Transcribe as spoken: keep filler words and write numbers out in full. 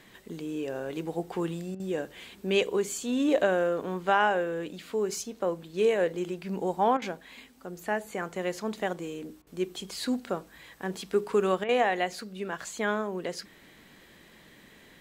les, euh, les brocolis, euh, mais aussi, euh, on va, euh, il faut aussi pas oublier euh, les légumes oranges. Comme ça, c'est intéressant de faire des, des petites soupes un petit peu colorées, euh, la soupe du martien ou la soupe...